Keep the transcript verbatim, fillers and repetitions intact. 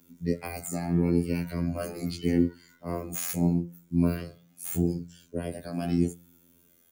the ads that I'm running here, I can manage them um, from my phone, right? I can manage it